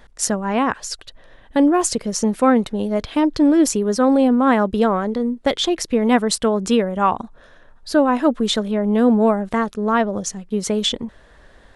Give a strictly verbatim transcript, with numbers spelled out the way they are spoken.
so I asked, and Rusticus informed me that Hampton Lucy was only a mile beyond, and that Shakespeare never stole deer at all. So I hope we shall hear no more of that libelous accusation.